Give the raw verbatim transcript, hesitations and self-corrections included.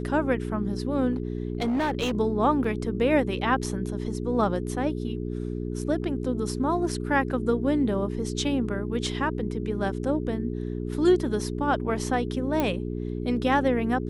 recovered from his wound, and not able longer to bear the absence of his beloved Psyche, slipping through the smallest crack of the window of his chamber, which happened to be left open, flew to the spot where Psyche lay, and gathering up